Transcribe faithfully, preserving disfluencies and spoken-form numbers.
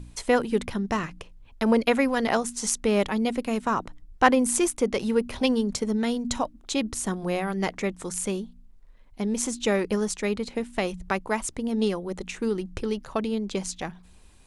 felt you'd come back, and when everyone else despaired, I never gave up, but insisted that you were clinging to the main top jib somewhere on that dreadful sea. And Missus Joe illustrated her faith by grasping Emile with a truly Pillicodian gesture.